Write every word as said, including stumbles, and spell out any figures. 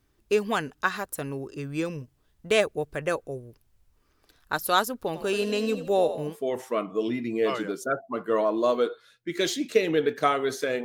ehwan ahata no ewiemu de wopede owu asoaso ponko yi nenyi ball forefront, the leading edge oh, yeah. of this. That's my girl. I love it because she came into Congress saying